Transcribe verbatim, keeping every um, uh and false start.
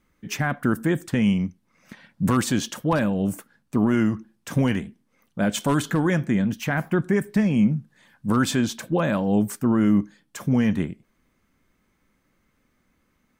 chapter fifteen, verses twelve through twenty. That's First Corinthians chapter fifteen, verses twelve through twenty.